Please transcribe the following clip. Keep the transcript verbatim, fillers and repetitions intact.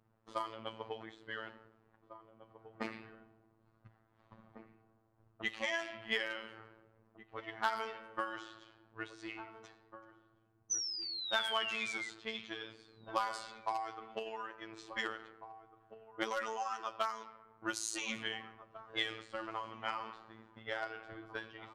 Son, and of the Holy Spirit. Son, and of the Holy Spirit. You can't give what you haven't first received. That's why Jesus teaches, blessed are the poor in spirit. We learn a lot about receiving in the Sermon on the Mount, the Beatitudes that Jesus